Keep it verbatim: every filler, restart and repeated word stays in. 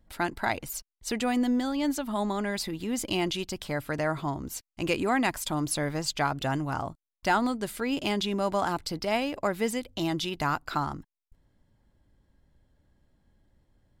upfront price. So join the millions of homeowners who use Angie to care for their homes and get your next home service job done well. Download the free Angie mobile app today or visit Angie dot com.